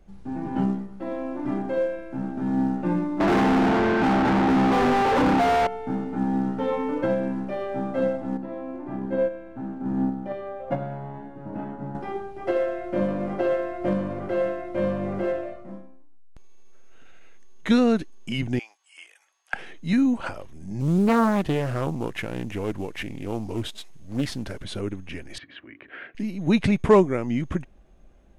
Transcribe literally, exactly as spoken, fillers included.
Good evening, Ian. You have no idea how much I enjoyed watching your most recent episode of Genesis Week, the weekly program you produce.